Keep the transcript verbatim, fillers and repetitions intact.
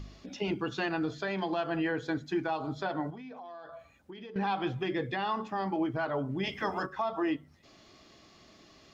eighteen percent in the same eleven years since two thousand seven. We are, we didn't have as big a downturn, but we've had a weaker recovery.